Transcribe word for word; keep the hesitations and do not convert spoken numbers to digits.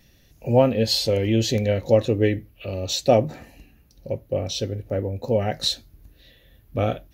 One is uh, using a quarter wave uh, stub of uh, seventy-five ohm coax, but